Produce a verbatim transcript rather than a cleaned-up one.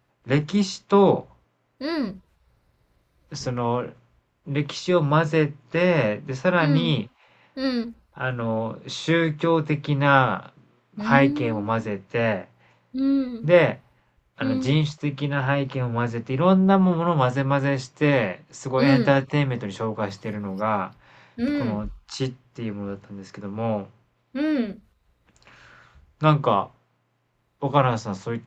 歴史と、うん、その、歴史を混ぜて、で、さらうん、に、うん、あの、宗教的なう背景もん、混ぜて、うん、で、あの、うん、人種的な背景も混ぜて、いろんなものを混ぜ混ぜして、すごいエンタうん、ーテインメントに紹介してるのが、うこん、の「地」っていうものだったんですけども、うん。なんか、若菜さん、そういっ